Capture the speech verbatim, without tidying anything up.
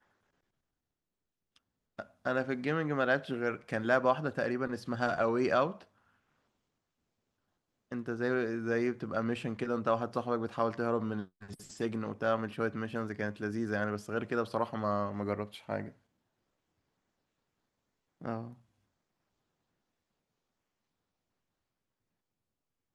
انا في الجيمنج ما لعبتش غير كان لعبة واحدة تقريبا اسمها اواي اوت. انت زي زي بتبقى ميشن كده، انت واحد صاحبك بتحاول تهرب من السجن وتعمل شوية ميشنز، كانت لذيذة يعني. بس غير كده بصراحة ما ما جربتش حاجة. اه.